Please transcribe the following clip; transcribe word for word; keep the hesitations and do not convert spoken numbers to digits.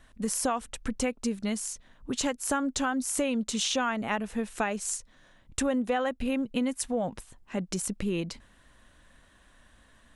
The soft protectiveness, which had sometimes seemed to shine out of her face, to envelop him in its warmth, had disappeared.